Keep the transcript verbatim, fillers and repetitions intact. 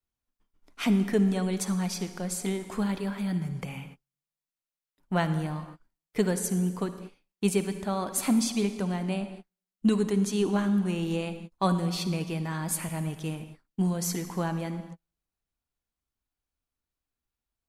한 금령을 정하실 것을 구하려 하였는데 왕이여 그것은 곧 이제부터 삼십 일 동안에 누구든지 왕 외에 어느 신에게나 사람에게 무엇을 구하면